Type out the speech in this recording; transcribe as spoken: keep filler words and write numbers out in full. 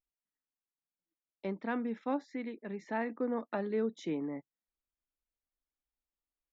Entrambi i fossili risalgono all'Eocene.